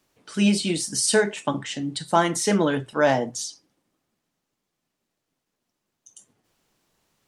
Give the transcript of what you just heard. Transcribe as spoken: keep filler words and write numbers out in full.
Please use the search function to find similar threads.